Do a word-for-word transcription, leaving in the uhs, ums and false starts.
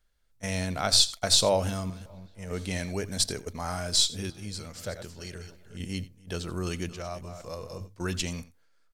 And I, I saw him, you know, again, witnessed it with my eyes. He's an effective leader. He, he does a really good job of, of bridging